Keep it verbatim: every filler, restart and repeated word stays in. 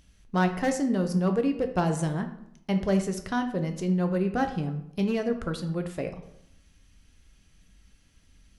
My cousin knows nobody but Bazin and places confidence in nobody but him. Any other person would fail.